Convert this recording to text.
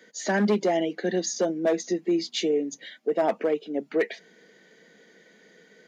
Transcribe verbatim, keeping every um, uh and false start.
Sandy Denny could have sung most of these tunes without breaking a Brit